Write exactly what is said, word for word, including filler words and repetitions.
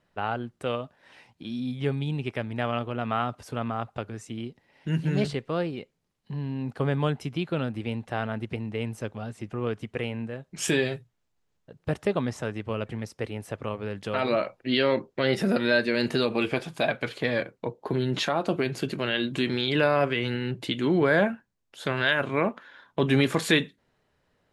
l'alto, gli omini che camminavano con la mappa, sulla mappa così. Mhm. Invece poi, mh, come molti dicono, diventa una dipendenza quasi, proprio ti prende. Sì. Per te com'è stata tipo la prima esperienza proprio del gioco? Allora, io ho iniziato relativamente dopo rispetto a te perché ho cominciato, penso, tipo nel duemilaventidue, se non erro, o duemila, forse